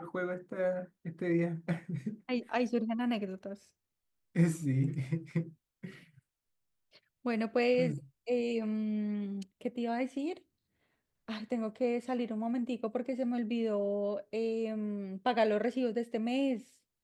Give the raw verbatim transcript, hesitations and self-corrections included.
el juego esta, este día. Ahí, ahí surgen anécdotas. Sí. Bueno, pues, eh, mm, ¿qué te iba a decir? Ay, tengo que salir un momentico porque se me olvidó em, pagar los recibos de este mes.